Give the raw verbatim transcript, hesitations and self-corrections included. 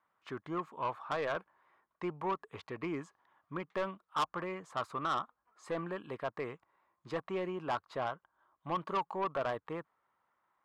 ᱪᱩᱴᱤᱭᱩᱵ of higher Tibet studies ᱢᱤᱫᱴᱟᱝ ᱟᱯᱲᱮ ᱥᱟᱥᱚᱱᱟᱜ ᱥᱮᱢᱞᱮᱫ ᱞᱮᱠᱟᱛᱮ ᱡᱟᱹᱛᱤᱭᱟᱹᱨᱤ ᱞᱟᱠᱪᱟᱨ ᱢᱚᱱᱛᱨᱚᱠ ᱠᱚ ᱫᱟᱨᱟᱭᱛᱮ